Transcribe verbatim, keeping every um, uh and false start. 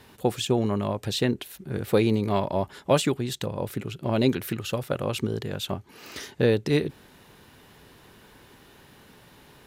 professionerne og patientforeninger og også jurister og, filosof, og en enkelt filosof er der også med der. Så øh, det